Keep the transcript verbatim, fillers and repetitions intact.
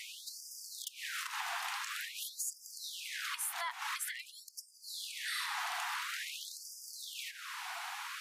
Is that, is that